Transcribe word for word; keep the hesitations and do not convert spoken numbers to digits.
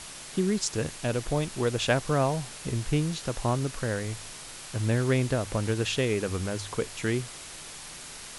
He reached it at a point where the chaparral impinged upon the prairie, and there reined up under the shade of a mezquit tree.